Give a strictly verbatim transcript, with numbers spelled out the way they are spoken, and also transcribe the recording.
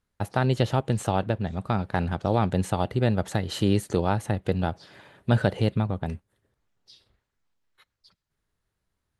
พาสต้านี่จะชอบเป็นซอสแบบไหนมากกว่ากันครับระหว่างเป็นซอสที่เป็นแบบใส่ชีสหรือว่าใส่เป็นแบบมะเขือเทศมากกว่ากัน